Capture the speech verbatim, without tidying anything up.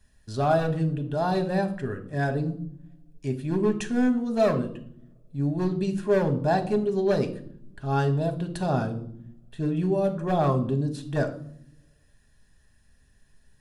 desired him to dive after it, adding, "If you return without it, you will be thrown back into the lake time after time till you are drowned in its depth."